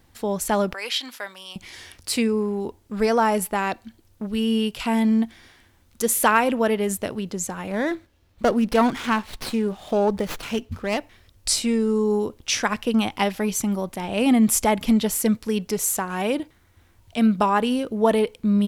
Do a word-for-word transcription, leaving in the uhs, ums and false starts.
full celebration for me to realize that we can decide what it is that we desire, but we don't have to hold this tight grip to tracking it every single day, and instead can just simply decide, embody what it means